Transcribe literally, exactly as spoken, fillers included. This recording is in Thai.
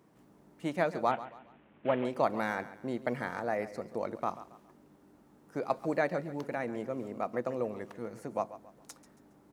พี่แค่รู้สึกว่าวันนี้ก่อนมามีปัญหาอะไรส่วนตัวหรือเปล่าคือเอาพูดได้เท่าที่พูดก็ได้มีก็มีแบบไม่ต้องลงลึกรู้สึกแบบ